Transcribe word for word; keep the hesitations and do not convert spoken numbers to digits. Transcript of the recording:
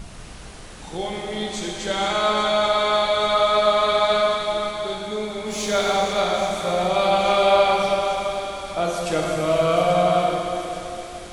از کفر